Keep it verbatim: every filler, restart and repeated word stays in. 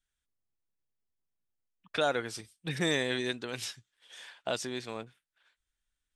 Claro que sí, evidentemente. Así mismo es.